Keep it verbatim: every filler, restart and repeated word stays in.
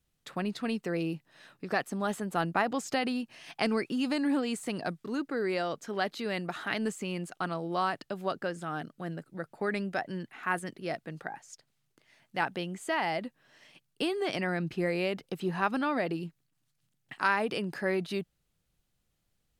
twenty twenty-three. We've got some lessons on Bible study, and we're even releasing a blooper reel to let you in behind the scenes on a lot of what goes on when the recording button hasn't yet been pressed. That being said, in the interim period, if you haven't already, I'd encourage you